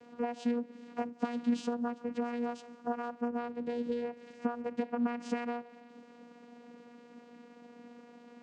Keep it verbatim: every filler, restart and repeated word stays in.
Bless you, and thank you so much for joining us on our program today here from the Diplomat Center.